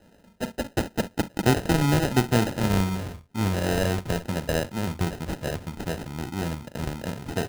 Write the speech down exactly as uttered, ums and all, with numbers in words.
Because, um, you know,